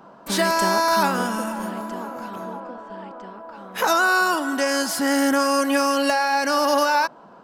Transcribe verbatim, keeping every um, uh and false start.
I'm dancing on your line, oh I